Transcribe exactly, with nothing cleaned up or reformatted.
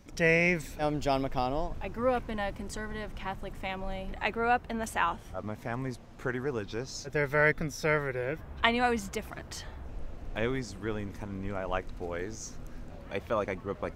Dave. I'm John McConnell. I grew up in a conservative Catholic family. I grew up in the South. Uh, my family's pretty religious. They're very conservative. I knew I was different. I always really kind of knew I liked boys. I felt like I grew up like